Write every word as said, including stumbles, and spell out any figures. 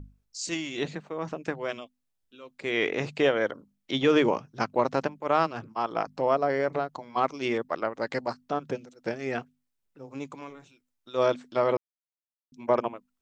Sí, es que fue bastante bueno. Lo que es que, a ver, y yo digo, la cuarta temporada no es mala. Toda la guerra con Marley, eh, la verdad que es bastante entretenida. Lo único malo es lo del- la verdad, bar no me